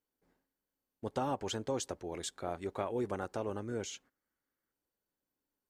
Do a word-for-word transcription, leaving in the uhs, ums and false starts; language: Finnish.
Mutta Aapusen toista puoliskaa, joka oivana talona myös